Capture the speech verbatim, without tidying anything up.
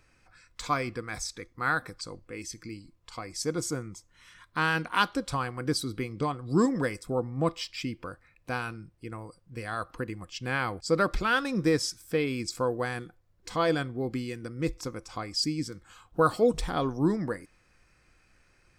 Thai domestic market, so basically Thai citizens. And at the time when this was being done, room rates were much cheaper than, you know, they are pretty much now. So they're planning this phase for when Thailand will be in the midst of its high season, where hotel room rates